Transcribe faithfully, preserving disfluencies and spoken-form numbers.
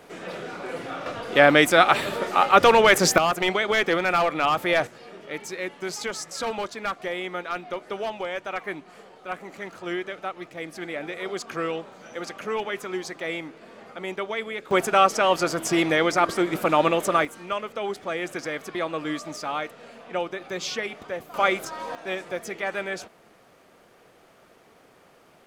Yeah, mate, I, I don't know where to start. I mean, we're, we're doing an hour and a half here. It's, it, there's just so much in that game, and, and the, the one word that I can that I can conclude that, that we came to in the end, it, it was cruel. It was a cruel way to lose a game. I mean, the way we acquitted ourselves as a team there was absolutely phenomenal tonight. None of those players deserve to be on the losing side. You know, the, the shape, their fight, the, the togetherness.